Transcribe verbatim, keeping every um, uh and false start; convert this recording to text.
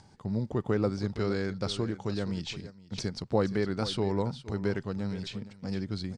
Comunque quella ad esempio de, da soli o con gli amici, nel senso puoi bere da solo, puoi bere con gli amici, meglio di così.